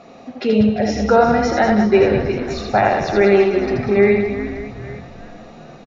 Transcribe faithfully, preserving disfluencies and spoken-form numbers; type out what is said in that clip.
came as Gomez unveiled its files related to Hillary